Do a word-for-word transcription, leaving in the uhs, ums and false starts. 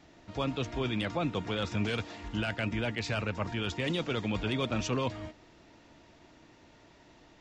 cuántos pueden y a cuánto puede ascender la cantidad que se ha repartido este año, pero como te digo, tan solo